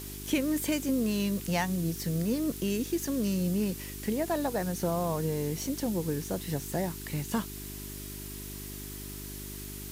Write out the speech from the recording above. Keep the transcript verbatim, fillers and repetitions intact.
김세진님, 양미숙님, 이희숙님이 들려달라고 하면서 네, 신청곡을 써주셨어요. 그래서